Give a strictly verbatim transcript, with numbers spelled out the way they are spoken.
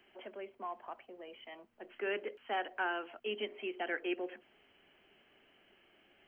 relatively small population, a good set of agencies that are able to